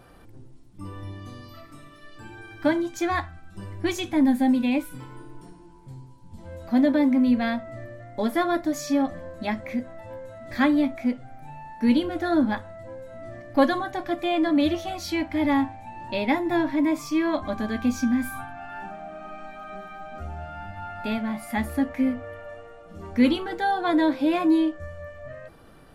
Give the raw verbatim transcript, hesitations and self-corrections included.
こんにちは、藤田のぞみです。この番組は小沢敏夫役、漢訳、グリム童話、子どもと家庭のメルヘン集から選んだお話をお届けします。では早速、グリム童話の部屋に